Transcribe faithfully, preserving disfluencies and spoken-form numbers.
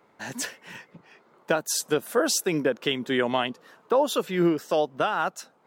That's the first thing that came to your mind. Those of you who thought that